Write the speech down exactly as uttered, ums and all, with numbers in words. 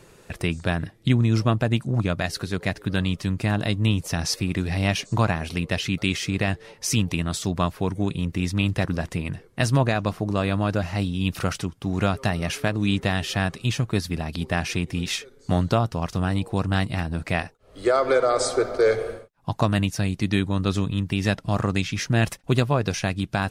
Júniusban pedig újabb eszközöket különítünk el egy négyszáz férőhelyes garázs létesítésére, szintén a szóban forgó intézmény területén. Ez magába foglalja majd a helyi infrastruktúra teljes felújítását és a közvilágításét is, mondta a tartományi kormány elnöke. A Kamenicai Tüdőgondozó Intézet arról is ismert, hogy a vajdasági